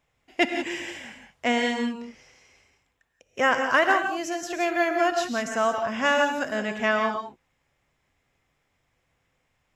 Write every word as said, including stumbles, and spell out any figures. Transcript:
And yeah, I don't use Instagram very much myself. I have an account